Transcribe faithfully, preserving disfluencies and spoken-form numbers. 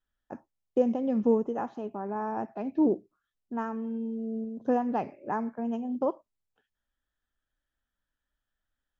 tiền theo nhiệm vụ thì tao sẽ gọi là tranh thủ làm thời gian rảnh làm càng nhanh càng tốt.